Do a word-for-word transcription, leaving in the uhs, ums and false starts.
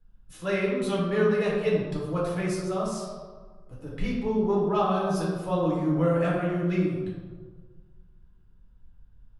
Flames are merely a hint of what faces us, but the people will rise and follow you wherever you lead.